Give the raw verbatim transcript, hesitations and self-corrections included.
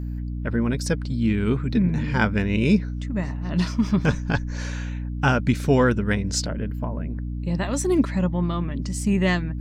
everyone except you, who didn't mm. have any. Too bad. uh, before the rain started falling. Yeah, that was an incredible moment to see them